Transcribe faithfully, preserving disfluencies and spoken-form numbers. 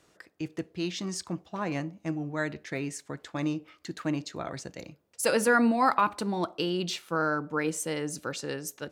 if the patient is compliant and will wear the trace for twenty to twenty-two hours a day. So is there a more optimal age for braces versus the